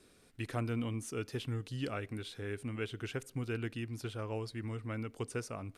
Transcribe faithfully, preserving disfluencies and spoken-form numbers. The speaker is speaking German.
Wie kann denn uns äh, Technologie eigentlich helfen und welche Geschäftsmodelle geben sich heraus, wie muss ich meine Prozesse an,